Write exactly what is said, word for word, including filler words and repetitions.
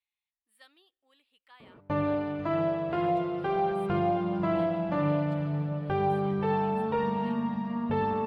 जमी उल Hikaya